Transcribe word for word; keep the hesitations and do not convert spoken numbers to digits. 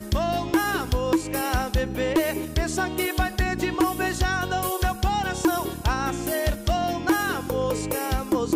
Oh, a mosca, bebê, pensa que vai ter de mão beijada o meu coração. Acertou na mosca, mosca.